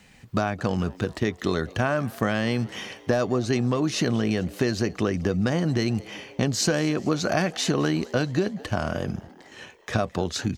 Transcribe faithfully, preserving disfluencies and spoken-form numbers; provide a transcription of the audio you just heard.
back on a particular time frame that was emotionally and physically demanding and say it was actually a good time. Couples who